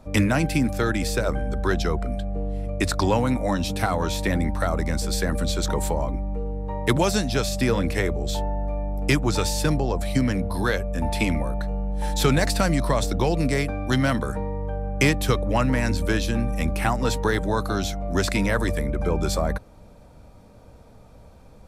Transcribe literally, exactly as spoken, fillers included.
In nineteen thirty-seven, the bridge opened, its glowing orange towers standing proud against the San Francisco fog. It wasn't just steel and cables. It was a symbol of human grit and teamwork. So next time you cross the Golden Gate, remember, it took one man's vision and countless brave workers risking everything to build this icon.